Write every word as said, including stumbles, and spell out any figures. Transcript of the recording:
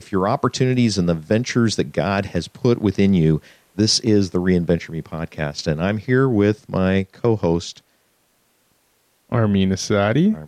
your opportunities and the ventures that God has put within you, this is the Reinventure Me podcast. And I'm here with my co-host, Armin Asadi.